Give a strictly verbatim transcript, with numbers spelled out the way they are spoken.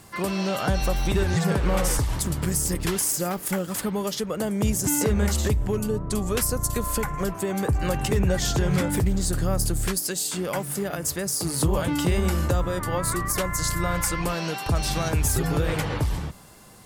Gründe einfach wieder nicht mitmachst. Du bist der größte Abfall, Raf Camora stimmt und ein mieses Image. Big Bullet, du wirst jetzt gefickt mit wem? Mit einer Kinderstimme. Find ich nicht so krass, du fühlst dich hier auf hier, als wärst du so ein King. Dabei brauchst du zwanzig Lines, um meine Punchlines zu bringen.